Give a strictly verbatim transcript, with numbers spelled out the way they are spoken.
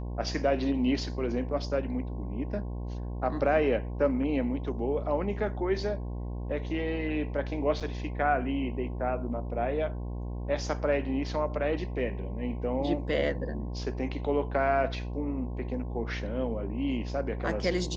A cidade de Nice, por exemplo, é uma cidade muito bonita. A praia também é muito boa. A única coisa é que, para quem gosta de ficar ali deitado na praia, essa praia de Nice é uma praia de pedra, né? Então, de pedra. Você tem que colocar tipo um pequeno colchão ali, sabe? Aquelas... Aqueles